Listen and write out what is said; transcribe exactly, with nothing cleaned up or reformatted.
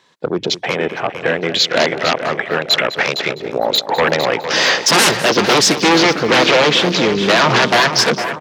that we just painted up there, and you just drag and drop over here and start painting the walls accordingly. So as a basic user, congratulations, you now have access